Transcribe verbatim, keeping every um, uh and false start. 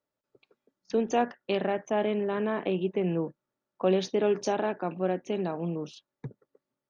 Zuntzak erratzaren lana egiten du, kolesterol txarra kanporatzen lagunduz.